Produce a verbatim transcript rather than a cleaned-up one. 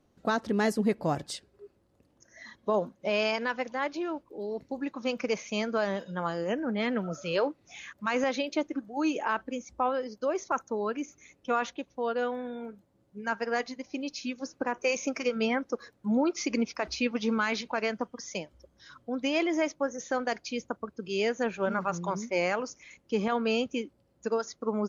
Quatro e mais um recorte. Bom, é, na verdade o, o público vem crescendo ano a ano, né, no museu, mas a gente atribui a principais dois fatores que eu acho que foram, na verdade, definitivos para ter esse incremento muito significativo de mais de quarenta por cento. Um deles é a exposição da artista portuguesa, Joana uhum. Vasconcelos, que realmente trouxe para o